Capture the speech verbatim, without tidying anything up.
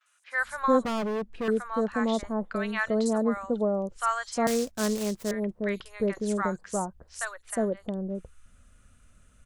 pure from all body, pure, pure from all passion, going out, going into, out the into the world, solitary, unanswered, breaking, breaking against, against rocks. rocks. So it sounded. So it sounded.